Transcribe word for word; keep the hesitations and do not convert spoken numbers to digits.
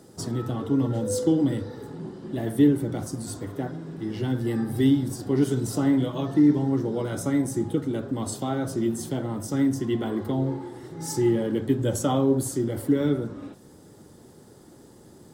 mentionné tantôt dans mon discours, mais la ville fait partie du spectacle. Les gens viennent vivre. C'est pas juste une scène, là, OK, bon, je vais voir la scène. C'est toute l'atmosphère, c'est les différentes scènes, c'est les balcons, c'est euh, le pit de sable, c'est le fleuve.